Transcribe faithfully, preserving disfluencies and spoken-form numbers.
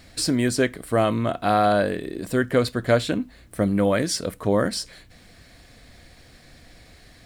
Some music from uh, Third Coast Percussion, from Noise, of course.